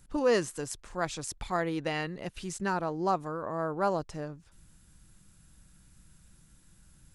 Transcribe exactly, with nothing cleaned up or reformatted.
Who is this precious party, then, if he's not a lover or a relative?